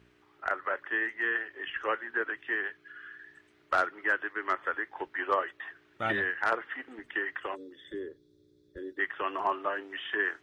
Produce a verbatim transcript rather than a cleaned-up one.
البته یه اشکالی داره که برمیگرده به مسئله کپی رایت. بله. که هر فیلمی که اکران میشه، یعنی اکران آنلاین میشه